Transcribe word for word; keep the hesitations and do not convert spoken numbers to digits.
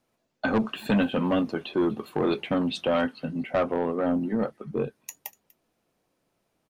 I hope to finish a month or two before the term starts and travel around Europe a bit.